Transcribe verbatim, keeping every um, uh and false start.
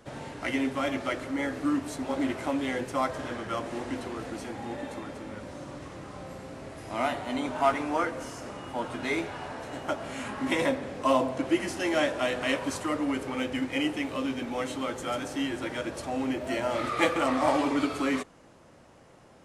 I get invited by Khmer groups who want me to come there and talk to them about Boker-Tor, present Boker-Tor to them. Alright, any parting words for today? Man, um, the biggest thing I, I, I have to struggle with when I do anything other than Martial Arts Odyssey is I got to tone it down and I'm all over the place.